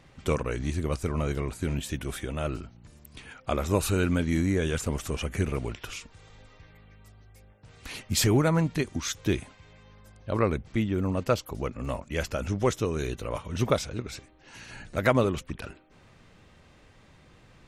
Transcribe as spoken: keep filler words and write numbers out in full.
Torre dice que va a hacer una declaración institucional. A las doce del mediodía ya estamos todos aquí revueltos. Y seguramente usted, ahora le pillo en un atasco, bueno, no, ya está, en su puesto de trabajo, en su casa, yo qué sé, la cama del hospital.